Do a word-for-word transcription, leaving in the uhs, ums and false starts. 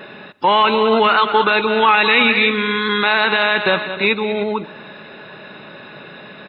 قالوا وأقبلوا عليهم ماذا تفقدون